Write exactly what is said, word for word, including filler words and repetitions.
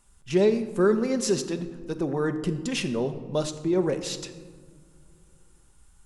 Jay firmly insisted that the word conditional must be erased.